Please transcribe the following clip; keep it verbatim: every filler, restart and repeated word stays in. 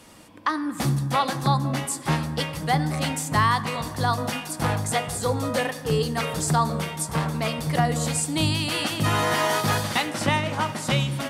Aan voetbal het land, ik ben geen stadionklant. Ik zet zonder enig verstand mijn kruisjes neer. En zij had zeven